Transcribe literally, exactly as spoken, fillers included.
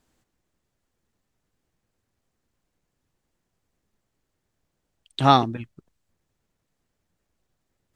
हाँ बिल्कुल।